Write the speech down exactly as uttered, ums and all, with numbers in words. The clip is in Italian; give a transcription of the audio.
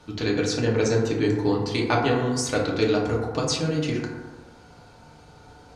Tutte le persone presenti ai due incontri abbiano mostrato della preoccupazione circa